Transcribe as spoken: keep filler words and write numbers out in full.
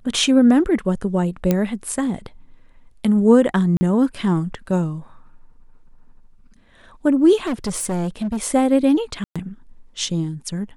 But she remembered what the White Bear had said, and would on no account go. "What we have to say can be said at any time," she answered.